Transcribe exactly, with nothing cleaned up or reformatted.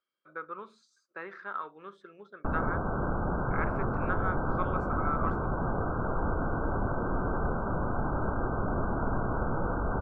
ب بنُص تاريخها أو بنُص الموسم بتاعها عرفت إنها تخلّص على أرسنال.